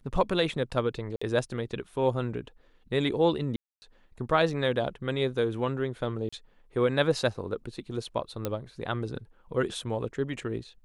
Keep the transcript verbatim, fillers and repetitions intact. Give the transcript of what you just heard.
The population of Tabatinga is estimated at four hundred, nearly all Indians, comprising no doubt many of those wandering families who were never settled at particular spots on the banks of the Amazon or its smaller tributaries.